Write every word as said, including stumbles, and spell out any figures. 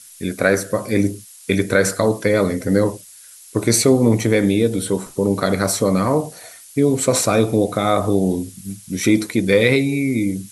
Ele traz, pa- ele, ele traz cautela, entendeu? Porque se eu não tiver medo, se eu for um cara irracional, eu só saio com o carro do jeito que der e